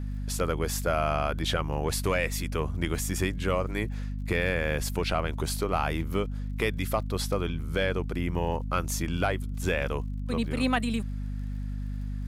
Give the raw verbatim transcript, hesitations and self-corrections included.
è stata questa, diciamo, questo esito di questi sei giorni che sfociava in questo live, che è di fatto stato il vero primo, anzi il live zero. Quindi proprio. Prima di Liv-